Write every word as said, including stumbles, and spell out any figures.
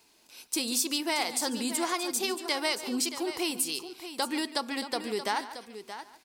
제이십이 회 전 미주 한인체육대회 공식 홈페이지 더블유 더블유 더블유 닷